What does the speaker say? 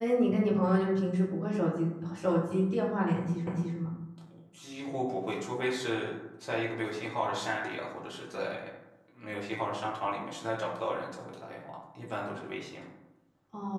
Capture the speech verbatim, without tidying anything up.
所以你跟你朋友就平时不会手机手机电话联系联系是吗？几乎不会，除非是在一个没有信号的山里啊，或者是在没有信号的商场里面，实在找不到人才会打电话，一般都是微信。哦，